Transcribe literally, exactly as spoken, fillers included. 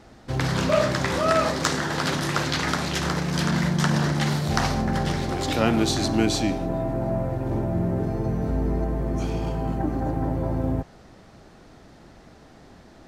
Kindness is messy.